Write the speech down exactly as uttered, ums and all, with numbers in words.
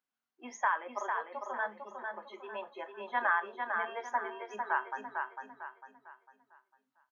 Il sale è prodotto con procedimenti artigianali nelle sale di Trapani.